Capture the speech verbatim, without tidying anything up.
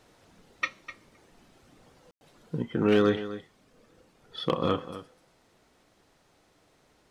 You can really sort of